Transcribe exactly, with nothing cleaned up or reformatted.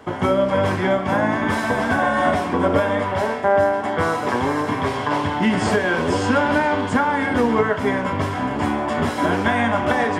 Familiar man in the bank. He said, son, I'm tired of working, and man, I'm glad